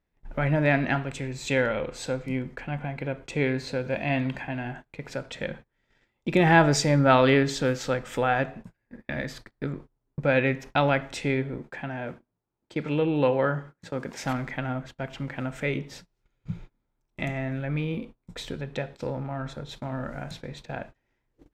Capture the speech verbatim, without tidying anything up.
Right now the end amplitude is zero, so if you kind of crank it up two, so the end kind of kicks up two. You can have the same values, so it's like flat, it's, but it's, I like to kind of keep it a little lower, so look at the sound kind of spectrum kind of fades. And let me extrude the depth a little more, so it's more uh, spaced out.